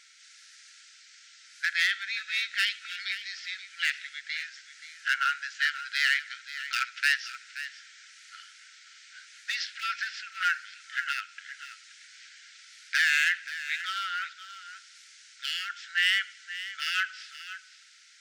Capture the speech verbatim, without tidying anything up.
And every week I commit the sinful activities, and on the seventh day I confess. This process should not adopt. That because God's name, God's